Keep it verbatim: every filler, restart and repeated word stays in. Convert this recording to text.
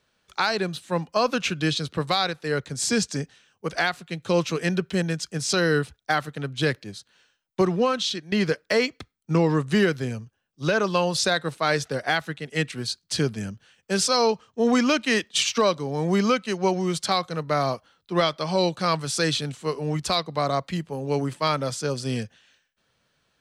items from other traditions provided they are consistent with African cultural independence and serve African objectives. But one should neither ape nor revere them, let alone sacrifice their African interests to them. And so when we look at struggle, when we look at what we was talking about throughout the whole conversation, for when we talk about our people and what we find ourselves in,